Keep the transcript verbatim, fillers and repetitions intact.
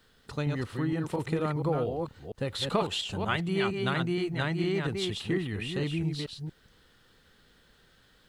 Clean up your free info kit on gold. Text COAST to nine eight nine eight nine eight and secure your savings